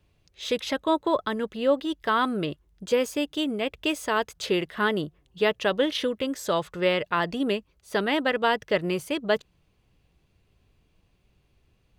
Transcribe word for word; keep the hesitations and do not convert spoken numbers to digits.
शिक्षकों को अनुपयोगी काम में, जैसे कि नेट के साथ छेड़खानी या ट्रबलशूटिंग सॉफ़्टवेयर आदि में समय बर्बाद करने से बच